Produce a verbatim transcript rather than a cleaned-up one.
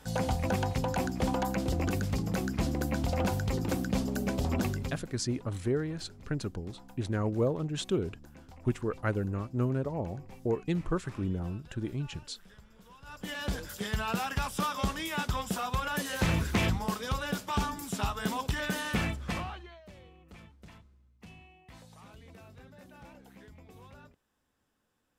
The efficacy of various principles is now well understood, which were either not known at all or imperfectly known to the ancients.